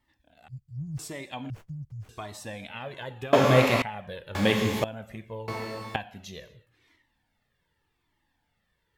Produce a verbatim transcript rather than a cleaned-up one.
Say I'm gonna by saying I, I don't make a habit of making fun of people at the gym.